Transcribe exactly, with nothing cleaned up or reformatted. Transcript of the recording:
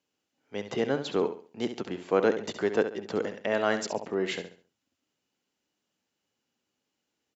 Maintenance will need to be further integrated into an airline's operation.